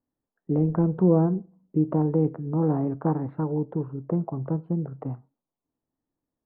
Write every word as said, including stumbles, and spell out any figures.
Lehen kantuan, bi taldeek nola elkar ezagutu zuten kontatzen dute.